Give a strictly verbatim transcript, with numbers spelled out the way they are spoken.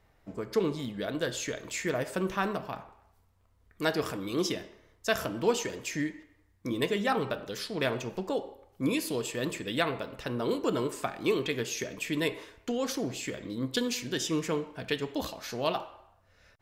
五个众议员的选区来分摊的话，那就很明显，在很多选区，你那个样本的数量就不够，你所选取的样本，它能不能反映这个选区内多数选民真实的心声啊？这就不好说了。